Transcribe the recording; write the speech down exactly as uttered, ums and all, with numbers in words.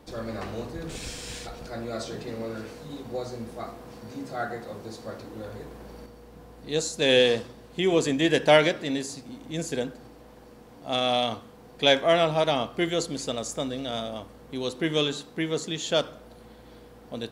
Determine a motive. Can you ascertain whether he was in fact the target of this particular hit? Yes, the, he was indeed a target in this incident. Uh, Clive Arnold had a previous misunderstanding. Uh, he was previously, previously shot on the